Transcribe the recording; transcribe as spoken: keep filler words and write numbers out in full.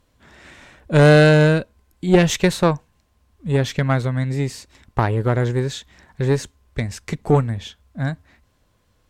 Uh, e acho que é só. E acho que é mais ou menos isso. Pá, e agora às vezes, às vezes penso, que conas, hein?